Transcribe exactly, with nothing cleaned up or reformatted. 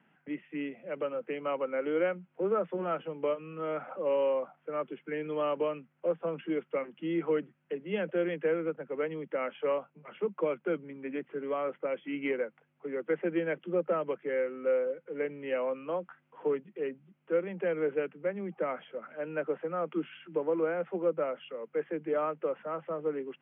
viszi ebben a témában előre. Hozzászólásomban a szenátus plénumában azt hangsúlyoztam ki, hogy egy ilyen törvénytervezetnek a benyújtása már sokkal több, mint egy egyszerű választási ígéret. Hogy a peszedének tudatába kell lennie annak, hogy egy törvénytervezet benyújtása, ennek a szenátusba való elfogadása, a peszedé által száz százalékos